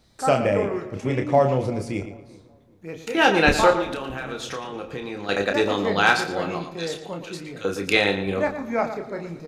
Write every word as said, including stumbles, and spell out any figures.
Sunday between the Cardinals and the Seahawks? Yeah, I mean, I certainly don't have a strong opinion like I did on the last one on this one, just because, again, you know,